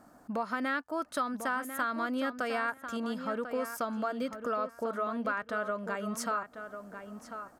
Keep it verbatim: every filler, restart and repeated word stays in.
बहनाको चम्चा सामान्यतया तिनीहरूको सम्बन्धित क्लबको रङबाट रङ्गाइन्छ।